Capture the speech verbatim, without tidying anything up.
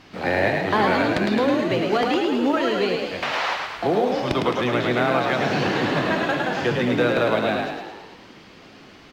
Eh? Ah, molt bé, ho ha dit molt bé. Uf, no t'ho pots imaginar les ganes que tinc de treballar.